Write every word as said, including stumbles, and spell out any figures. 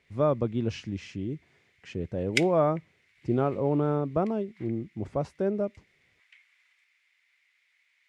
ובגיל השלישי, כשאת האירוע תנהל אורנה בנאי עם מופע סטנדאפ.